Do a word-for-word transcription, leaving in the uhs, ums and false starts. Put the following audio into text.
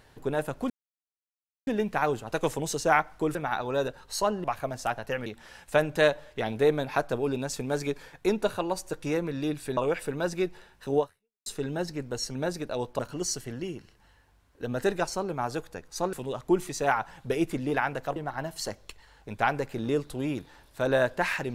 كنافه، كل اللي انت عاوزه، هتاكل في نص ساعه، كل مع اولادك، صلي بعد خمس ساعات، هتعمل ايه؟ فانت يعني دايما حتى بقول للناس في المسجد، انت خلصت قيام الليل في التراويح في المسجد، هو خلص في المسجد بس المسجد او الطريق خلص في الليل. لما ترجع صلي مع زوجتك، صلي في كل في ساعه، بقيه الليل عندك مع نفسك، انت عندك الليل طويل، فلا تحرم